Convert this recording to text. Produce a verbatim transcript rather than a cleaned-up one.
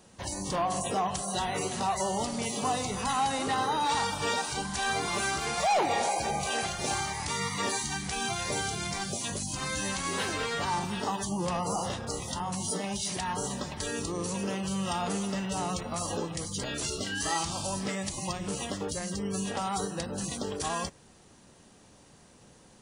สองสองใจถ้าโอมินไว้หายนะตามต้องว่าเอาเสียชนะรู้เงินลายเงินลายเอาโยเจ็บตาโอมินไม่ใจมันอาเล่น